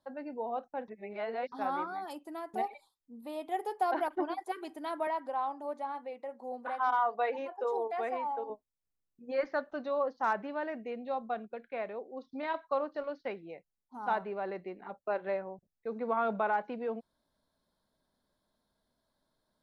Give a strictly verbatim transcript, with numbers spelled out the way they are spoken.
पे कि बहुत खर्च होंगे यार शादी में। हाँ इतना तो, नहीं। वेटर तो तब रखो ना जब इतना बड़ा ग्राउंड हो जहाँ वेटर घूम रहा है हाँ घूम रहा है, वही ऐसा तो तो छोटा सा वही है। तो ये सब तो जो शादी वाले दिन जो आप बनकट कह रहे हो उसमें आप करो, चलो सही है। हाँ। शादी वाले दिन आप कर रहे हो क्योंकि वहां बाराती भी होंगे।